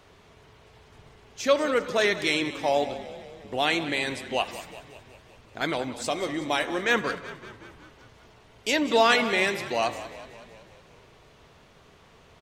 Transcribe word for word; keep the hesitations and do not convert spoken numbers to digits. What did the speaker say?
Children would play a game called Blind Man's Bluff. I know some of you might remember it. In Blind Man's Bluff,